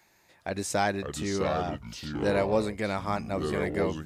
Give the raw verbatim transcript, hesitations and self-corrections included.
I decided, I decided to, uh, to that I wasn't going to hunt and I was going to go